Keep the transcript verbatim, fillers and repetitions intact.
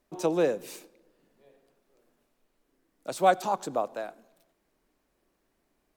to live. That's why it talks about that.